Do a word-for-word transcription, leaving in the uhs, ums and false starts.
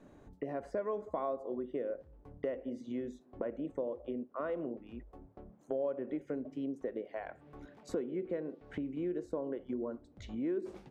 They have several files over here that is used by default in iMovie for the different themes that they have. So you can preview the song that you want to use,